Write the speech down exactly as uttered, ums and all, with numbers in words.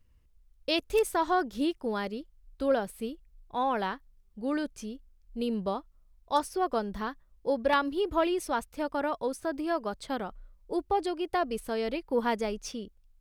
ଏଥିସହ ଘିକୁଆଁରୀ, ତୁଳସୀ, ଅଁଳା, ଗୁଳୁଚି, ନିମ୍ବ, ଅଶ୍ୱଗନ୍ଧା ଓ ବ୍ରାହ୍ମୀ ଭଳି ସ୍ୱାସ୍ଥ୍ୟକର ଔଷଧୀୟ ଗଛର ଉପଯୋଗିତା ବିଷୟରେ କୁହାଯାଇଛି ।